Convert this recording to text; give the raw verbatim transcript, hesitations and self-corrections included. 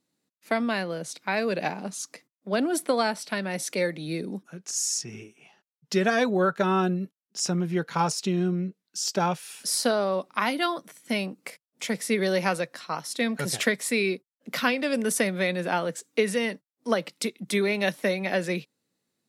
From my list, I would ask, when was the last time I scared you? Let's see. Did I work on some of your costume stuff? So I don't think Trixie really has a costume because okay. Trixie, kind of in the same vein as Alex, isn't like do- doing a thing as a